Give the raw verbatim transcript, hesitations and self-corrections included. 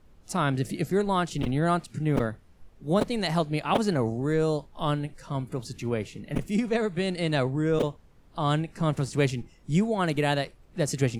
times, if if you're launching and you're an entrepreneur, one thing that helped me, I was in a real uncomfortable situation. And if you've ever been in a real uncomfortable situation, you want to get out of that, that situation